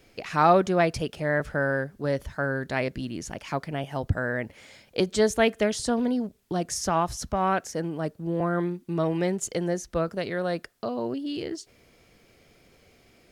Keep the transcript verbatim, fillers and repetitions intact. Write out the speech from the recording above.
how do I take care of her with her diabetes? Like, how can I help her? And it just like, there's so many like soft spots and like warm moments in this book that you're like, oh, he is